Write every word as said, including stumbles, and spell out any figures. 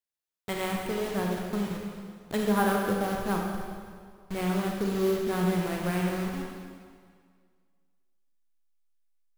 and accident I was clean, and got up without help. Now I can move not in my right arm,